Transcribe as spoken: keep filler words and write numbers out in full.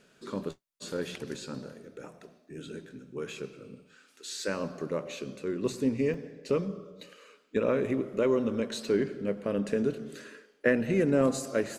conversation every Sunday about the music and the worship and the sound production too. Listening here, Tim, you know, he, they were in the mix too, no pun intended. And he announced a